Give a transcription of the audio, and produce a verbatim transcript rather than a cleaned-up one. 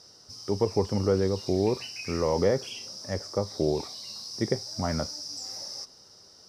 तो ऊपर फोर से मल्टीप्लाई जाएगा फोर लॉग एक्स, एक्स का फोर, ठीक है, माइनस